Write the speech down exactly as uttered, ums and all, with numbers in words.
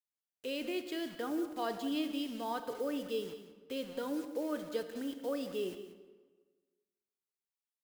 एह्दे च द'ऊं फौजियें दी मौत होई गेई ते द'ऊं होर जख्मी होई गे।